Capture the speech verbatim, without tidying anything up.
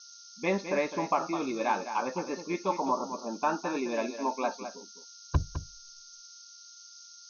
Venstre es un partido liberal, a veces descrito como representante del liberalismo clásico.